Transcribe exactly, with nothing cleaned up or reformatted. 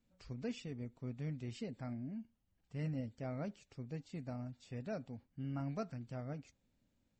chubda shebe kodun deshe tang, tene gyaga ki chubda chidang chedadu, nangba tang gyaga ki